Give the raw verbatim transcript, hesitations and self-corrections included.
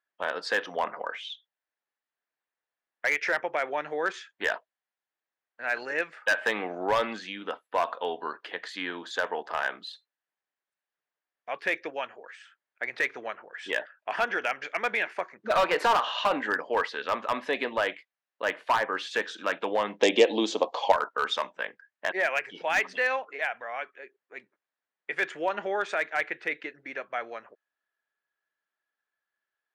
All right, let's say it's one horse. I get trampled by one horse? Yeah. And I live? That thing runs you the fuck over, kicks you several times. I'll take the one horse. I can take the one horse. Yeah. A hundred, I'm just, I'm gonna be in a fucking... No, okay, it's not a hundred horses. I'm I'm thinking like like five or six, like the one they get loose of a cart or something. Yeah, like a Clydesdale? Yeah, bro. I, I, like, if it's one horse, I I could take getting beat up by one horse.